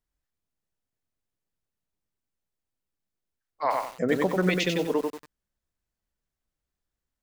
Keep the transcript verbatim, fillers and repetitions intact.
Ó, eu me comprometi no grupo.